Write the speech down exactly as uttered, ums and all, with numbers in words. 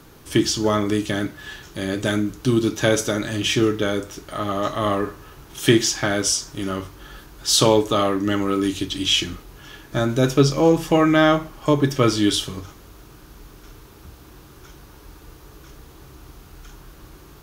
fix one leak and uh, then do the test and ensure that uh, our fix has, you know, solved our memory leakage issue. And that was all for now. Hope it was useful.